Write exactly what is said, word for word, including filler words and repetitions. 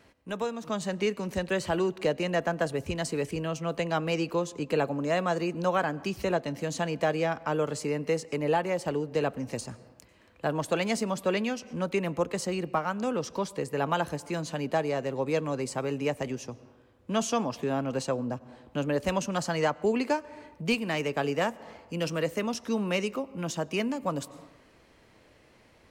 No podemos consentir que un centro de salud que atiende a tantas vecinas y vecinos no tenga médicos y que la Comunidad de Madrid no garantice la atención sanitaria a los residentes en el área de salud de La Princesa. Las mostoleñas y mostoleños no tienen por qué seguir pagando los costes de la mala gestión sanitaria del Gobierno de Isabel Díaz Ayuso. No somos ciudadanos de segunda. Nos merecemos una sanidad pública, digna y de calidad, y nos merecemos que un médico nos atienda cuando